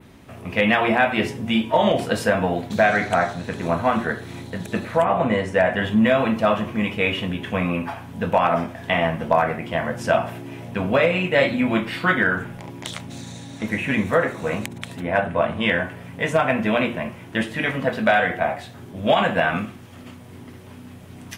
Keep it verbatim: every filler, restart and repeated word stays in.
Okay, now we have the, the almost assembled battery pack for the fifty-one hundred. The problem is that there's no intelligent communication between the bottom and the body of the camera itself. The way that you would trigger, if you're shooting vertically, so you have the button here, it's not going to do anything. There's two different types of battery packs. One of them